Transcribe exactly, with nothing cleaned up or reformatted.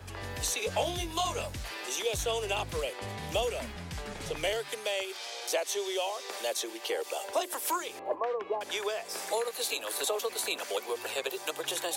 You see, only Moto is U S owned and operated. Moto. It's American-made. That's who we are, and that's who we care about. Play for free at moto dot U S. Moto Casinos. The social casino. Void where prohibited. No purchase necessary.